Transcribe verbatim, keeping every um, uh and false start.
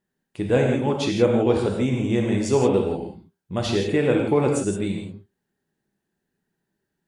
כדאי מאוד שגם עורך הדין יהיה מאזור הדרום, מה שיקל על כל הצדדים.